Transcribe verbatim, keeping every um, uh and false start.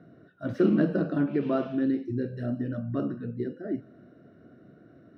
हर्षल मेहता कांड के बाद मैंने इधर ध्यान देना बंद कर दिया था।